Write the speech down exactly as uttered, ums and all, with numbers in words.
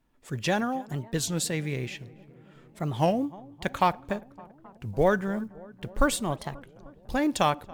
for general and business aviation. From home to cockpit to boardroom to personal tech, Plane Talk